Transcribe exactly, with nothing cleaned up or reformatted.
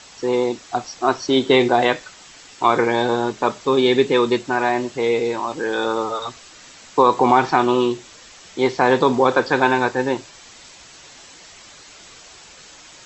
से अस्सी के गायक। और अ, तब तो ये भी थे, उदित नारायण थे और अ, कु- कुमार सानू, ये सारे तो बहुत अच्छा गाना गाते थे।